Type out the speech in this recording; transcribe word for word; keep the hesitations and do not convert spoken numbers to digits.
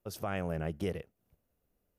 plus violin. I get it.